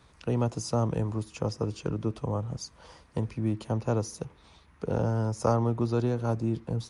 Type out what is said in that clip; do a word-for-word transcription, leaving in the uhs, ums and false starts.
قیمت سهم امروز چهارصد و چهل و دو تومان هست، یعنی پی بی کمتر از سه. سرمایه گذاری قدیر